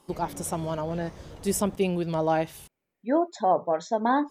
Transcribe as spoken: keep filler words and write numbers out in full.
look after someone. I want to do something with my life. यो छ वर्षमा